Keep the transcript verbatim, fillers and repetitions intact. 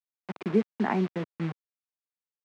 Aktivisten einsetzen.